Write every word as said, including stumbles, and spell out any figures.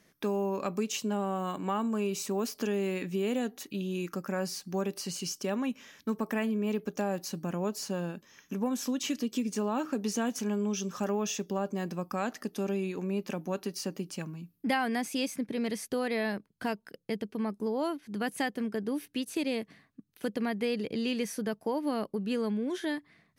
то обычно мамы и сестры верят и как раз борются с системой, ну, по крайней мере, пытаются бороться. В любом случае, в таких делах обязательно нужен хороший платный адвокат, который умеет работать с этой темой. Да, у нас есть, например, история, как это помогло. В двадцатом году в Питере фотомодель Лили Судакова убила мужа